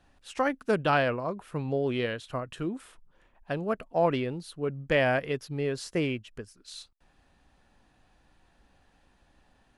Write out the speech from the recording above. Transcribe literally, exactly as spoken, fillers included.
Strike the dialogue from Molière's Tartuffe, and what audience would bear its mere stage business?